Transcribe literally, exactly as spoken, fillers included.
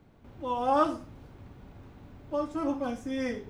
บอสบอสช่วยผมหน่อยสิ